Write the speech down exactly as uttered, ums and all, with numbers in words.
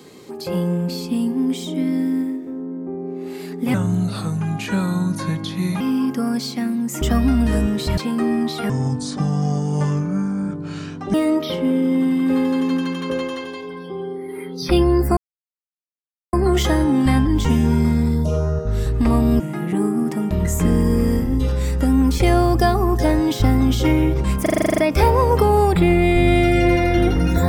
清醒时两横就自己多相似中冷笑今宵昨日念之清风上难知梦如同丝等秋高看山时再叹故知